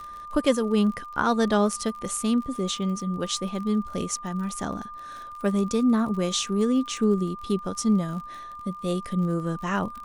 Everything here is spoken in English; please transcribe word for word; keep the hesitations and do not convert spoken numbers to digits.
Quick as a wink, all the dolls took the same positions in which they had been placed by Marcella, for they did not wish really truly people to know that they could move about.